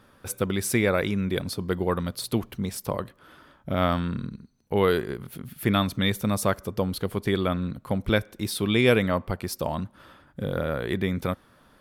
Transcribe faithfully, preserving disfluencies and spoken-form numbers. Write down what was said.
stabilisera Indien så begår de ett stort misstag. Um, och finansministern har sagt att de ska få till en komplett isolering av Pakistan uh, i det internationella.